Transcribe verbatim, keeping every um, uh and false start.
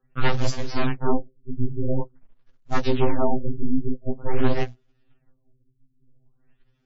What did you know?